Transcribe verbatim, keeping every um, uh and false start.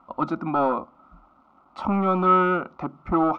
어쨌든 뭐 청년을 대표하는